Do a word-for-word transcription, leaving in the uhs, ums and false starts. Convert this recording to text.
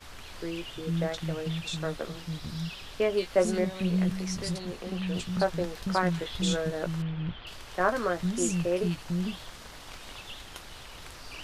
breathe the ejaculation fervently. Yet he said merely as he stood in the entrance, puffing his pipe as she rode up, "Got him, I see, Katie."